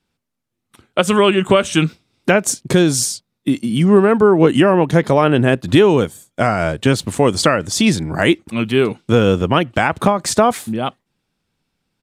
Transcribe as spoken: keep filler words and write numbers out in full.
That's a really good question. That's because you remember what Jarmo Kekalainen had to deal with uh, just before the start of the season, right? I do. The the Mike Babcock stuff? Yeah.